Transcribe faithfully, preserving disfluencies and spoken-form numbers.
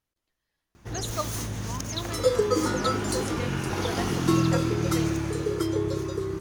L'ascoltismo è un metodo di studio che si realizza attraverso l'intrattenimento.